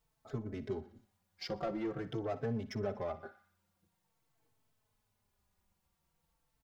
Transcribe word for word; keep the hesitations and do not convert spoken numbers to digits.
batzuk ditu, soka bihurritu baten itxurakoak.